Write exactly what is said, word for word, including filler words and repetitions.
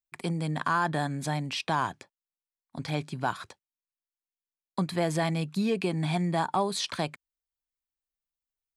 in den Adern seinen Staat und hält die Wacht. Und wer seine gierigen Hände ausstreckt,